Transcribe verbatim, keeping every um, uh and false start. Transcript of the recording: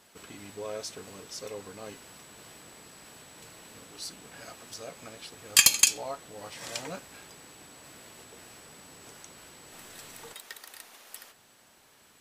the P V blaster and let it set overnight. And we'll see what happens. That one actually has a lock washer on it.